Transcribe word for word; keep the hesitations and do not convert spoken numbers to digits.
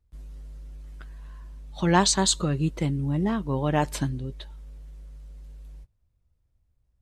Jolas asko egiten nuela gogoratzen dut.